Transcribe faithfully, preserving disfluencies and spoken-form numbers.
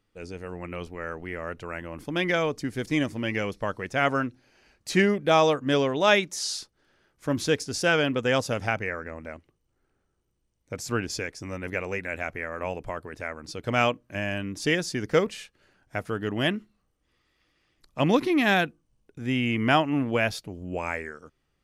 as if everyone knows where we are at Durango and Flamingo. two fifteen and Flamingo is Parkway Tavern. two dollar Miller Lights from six to seven, but they also have happy hour going down. That's three to six, and then they've got a late-night happy hour at all the Parkway Taverns. So come out and see us, see the coach after a good win. I'm looking at the Mountain West Wire.